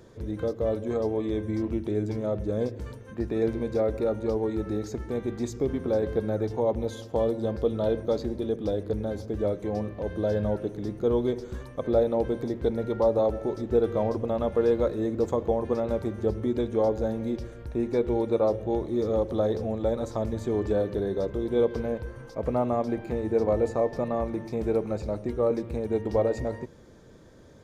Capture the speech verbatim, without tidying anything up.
तरीक़ाकार जो है वो ये व्यू डिटेल्स में आप जाएं, डिटेल्स में जाके आप जो है वो ये देख सकते हैं कि जिस पे भी अप्लाई करना है। देखो आपने फॉर एग्जांपल नायब कासिद के लिए अप्लाई करना है, इस पे जाके ऑन अप्लाई नाउ पे क्लिक करोगे। अप्लाई नाउ पे क्लिक करने के बाद आपको इधर अकाउंट बनाना पड़ेगा, एक दफ़ा अकाउंट बनाना है, फिर जब भी इधर जॉब्स आएंगी ठीक है तो उधर आपको अप्लाई ऑनलाइन आसानी से हो जाया करेगा। तो इधर अपने अपना नाम लिखें, इधर वाले साहब का नाम लिखें, इधर अपना शनाख्ती कार्ड लिखें, इधर दोबारा शनाख्ती